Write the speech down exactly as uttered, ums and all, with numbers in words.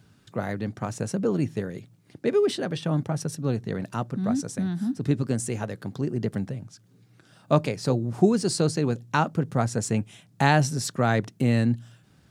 described in processability theory. Maybe we should have a show on processability theory and output mm-hmm. processing mm-hmm. so people can see how they're completely different things. Okay, so who is associated with output processing as described in